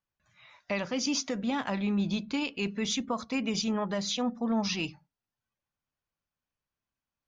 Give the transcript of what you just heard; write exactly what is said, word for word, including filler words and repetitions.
Elle résiste bien à l'humidité et peut supporter des inondations prolongées.